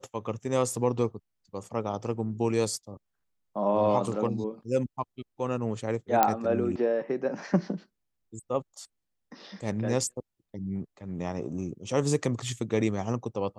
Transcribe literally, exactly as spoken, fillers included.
فكرتني يا اسطى، برضه كنت بتفرج على دراجون بول يا اسطى. اه، المحقق دراجون كونان بول. ده محقق كونان ومش عارف ايه كانت يعمل ال... جاهدا. بالظبط. كان يا كان اسطى، كان كان يعني ال- مش عارف ازاي كان بيكتشف الجريمه، يعني انا كنت بت-